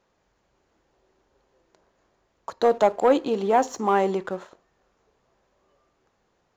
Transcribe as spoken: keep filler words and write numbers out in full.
кто такой илья смайликов